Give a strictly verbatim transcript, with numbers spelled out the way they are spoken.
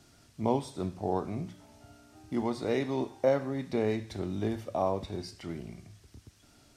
Most important, he was able every day to live out his dream.